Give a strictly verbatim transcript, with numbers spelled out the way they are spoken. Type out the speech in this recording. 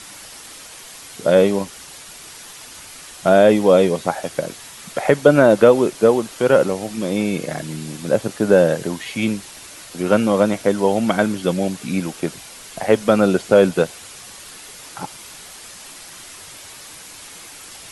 ايوه ايوه ايوه صح فعلا. بحب انا جو جو الفرق لو هم ايه يعني من الاخر كده روشين، بيغنوا اغاني حلوه وهم عيال مش دمهم تقيل وكده. احب انا الستايل ده.